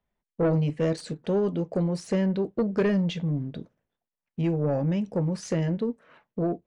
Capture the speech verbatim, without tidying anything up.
o universo todo como sendo o grande mundo, e o homem como sendo o